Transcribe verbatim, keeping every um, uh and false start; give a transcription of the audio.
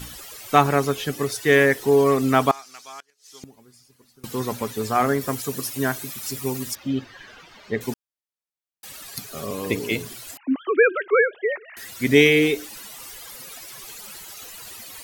ta hra začne prostě jako nabá, nabádět k tomu, aby se prostě do toho zaplatil. Zároveň tam jsou prostě nějaký psychologický jako uh, kdy